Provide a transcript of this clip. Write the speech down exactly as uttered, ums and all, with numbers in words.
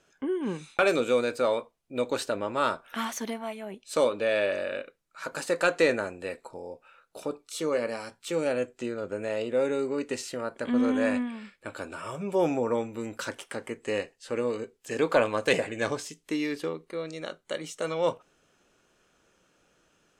うん、彼の情熱は残したまま。ああ、それは良い。そう。で、博士課程なんで、こう、こっちをやれ、あっちをやれっていうのでね、いろいろ動いてしまったことで、んなんか何本も論文書きかけて、それをゼロからまたやり直しっていう状況になったりしたのを、